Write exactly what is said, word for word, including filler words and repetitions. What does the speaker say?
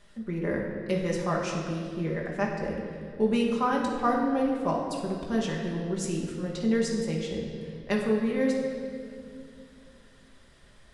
The reader, if his heart should be here affected, will be inclined to pardon many faults for the pleasure he will receive from a tender sensation, and for readers